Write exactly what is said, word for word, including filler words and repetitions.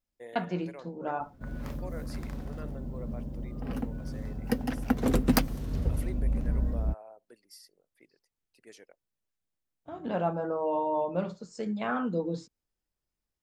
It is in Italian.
Eh, però ancora, Addirittura. ancora sì, non hanno ancora partorito una nuova serie che mi sta vedendo. Ma Fleabag è una roba bellissima, fidati, ti piacerà. Allora me lo, me lo sto segnando così